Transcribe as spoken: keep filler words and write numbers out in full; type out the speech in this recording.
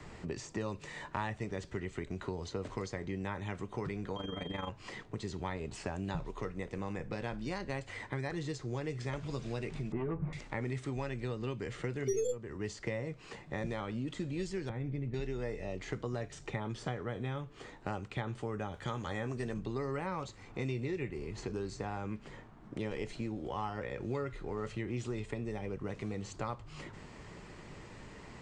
But still, I think that's pretty freaking cool. So of course I do not have recording going right now, which is why it's uh, not recording at the moment. But um, yeah, guys, I mean, that is just one example of what it can do. I mean, if we want to go a little bit further and be a little bit risque, and now YouTube users, I'm going to go to a, a triple X cam site right now, um, cam four dot com. I am going to blur out any nudity. So there's um, you know, if you are at work or if you're easily offended, I would recommend stop.